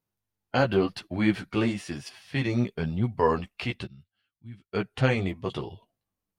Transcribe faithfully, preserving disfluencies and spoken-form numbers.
Adult with glasses feeding a newborn kitten with a tiny bottle.